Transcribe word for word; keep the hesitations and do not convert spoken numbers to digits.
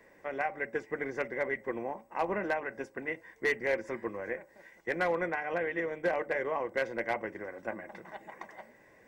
லேப்ல டெஸ்ட் பண்ணி ரிசல்ட்டுக்காக வெயிட் பண்ணுவோம். அவரும் லேப்ல டெஸ்ட் பண்ணி வெயிட்டுக்காக ரிசல்ட் பண்ணுவாரு. என்ன ஒண்ணு நாங்கெல்லாம் வெளியே வந்து அவுட் ஆயிடுவோம், அவர் பேஷண்ட்டை காப்பாற்றிடுவாரு. தான் மேட்ரு.